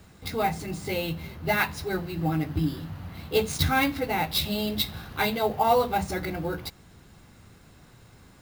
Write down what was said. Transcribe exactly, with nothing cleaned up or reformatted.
to us and say, that's where we want to be. It's time for that change. I know all of us are going to work together.